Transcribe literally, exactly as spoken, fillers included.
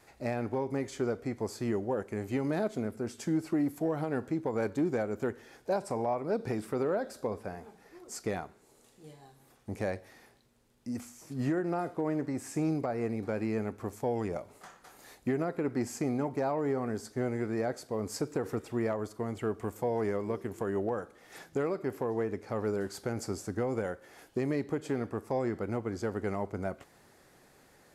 And we'll make sure that people see your work. And if you imagine if there's two, three, four hundred people that do that, a third, that's a lot of it. It pays for their expo thing. Scam. Yeah. Okay. If you're not going to be seen by anybody in a portfolio, you're not going to be seen. No gallery owner is going to go to the expo and sit there for three hours going through a portfolio looking for your work. They're looking for a way to cover their expenses to go there. They may put you in a portfolio, but nobody's ever going to open that.